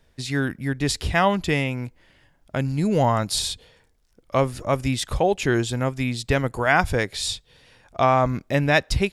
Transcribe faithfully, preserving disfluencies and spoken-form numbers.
is you're you're discounting a nuance of of these cultures and of these demographics, um, and that takes